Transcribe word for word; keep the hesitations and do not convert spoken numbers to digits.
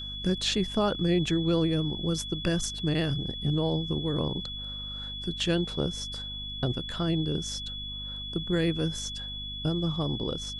that she thought Major William was the best man in all the world, the gentlest and the kindest, the bravest and the humblest.